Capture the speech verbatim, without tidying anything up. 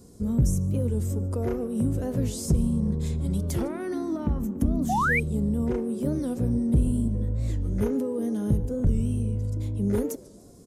Most beautiful girl you've ever seen. An eternal love bullshit you know you'll never mean. Remember when I believed you meant to